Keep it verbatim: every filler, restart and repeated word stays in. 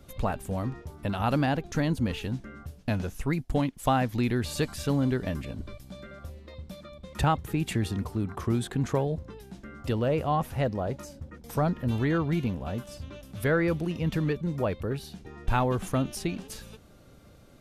platform, an automatic transmission, and a three point five liter six-cylinder engine. Top features include cruise control, delay-off headlights, front and rear reading lights, variably intermittent wipers, power front seats,